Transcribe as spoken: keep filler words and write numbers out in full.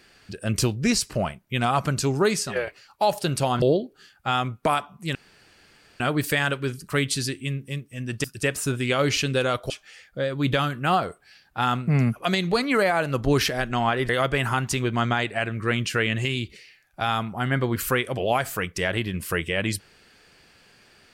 until this point, you know, up until recently. Yeah. Oftentimes all, um, but, you know, You know, we found it with creatures in, in, in the depths of the ocean that are uh, we don't know. Um, mm. I mean, when you're out in the bush at night, I've been hunting with my mate Adam Greentree, and he, um, I remember we freaked. Well, I freaked out. He didn't freak out. He's